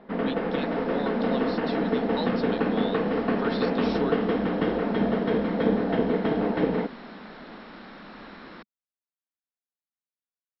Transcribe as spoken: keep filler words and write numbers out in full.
we get more close to the ultimate goal versus the short goal.